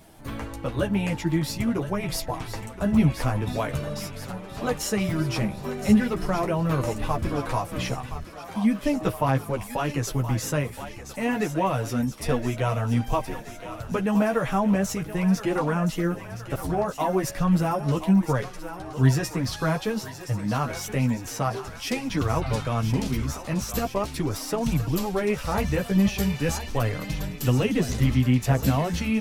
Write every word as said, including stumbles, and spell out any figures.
But let me introduce you to WaveSwap, a new kind of wireless. Let's say you're Jane, and you're the proud owner of a popular coffee shop. You'd think the five-foot ficus would be safe, and it was until we got our new puppy. But no matter how messy things get around here, the floor always comes out looking great, resisting scratches and not a stain in sight. Change your outlook on movies and step up to a Sony Blu-ray high-definition disc player. The latest D V D technology